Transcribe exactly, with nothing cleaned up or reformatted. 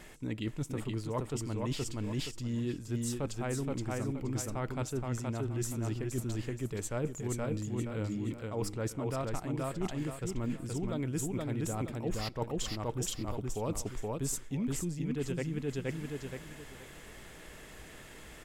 ein Ergebnis dafür Ergebnis gesorgt, dass man nicht, dass man nicht die Sitzverteilung im gesamten Bundestag hatte, wie sie nach Listen sich ergibt. Deshalb wurden die Ausgleichsmandate eingeführt, dass man so lange Listenkandidaten aufstockt nach Listenreports, bis inklusive der direkten